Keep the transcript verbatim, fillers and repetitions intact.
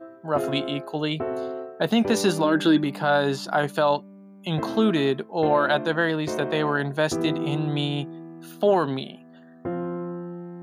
roughly equally. I think this is largely because I felt included, or at the very least that they were invested in me for me.